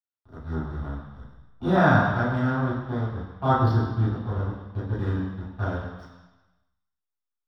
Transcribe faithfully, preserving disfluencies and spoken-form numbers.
Mhm. Yeah, I mean, I always think that August is beautiful if it is because